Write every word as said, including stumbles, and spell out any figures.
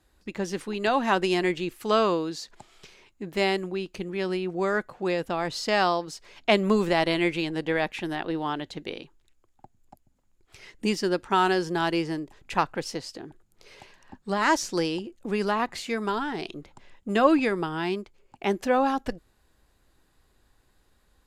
Because if we know how the energy flows, then we can really work with ourselves and move that energy in the direction that we want it to be. These are the pranas, nadis, and chakra system. Lastly, relax your mind. Know your mind and throw out the